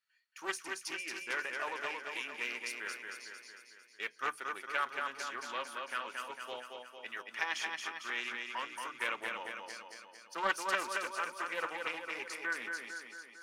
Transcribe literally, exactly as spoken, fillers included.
Twisted Tea is there to elevate the game experience. It perfectly complements your love for college football and your passion for creating unforgettable moments. So let's toast to unforgettable game day experiences.